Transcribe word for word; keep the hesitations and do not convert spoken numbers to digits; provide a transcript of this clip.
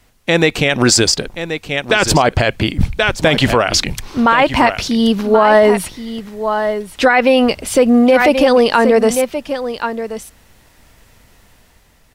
and they can't resist it. And they can't resist That's my it. pet peeve. That's Thank you for asking. My pet peeve was my pet peeve was driving significantly driving under significantly the under the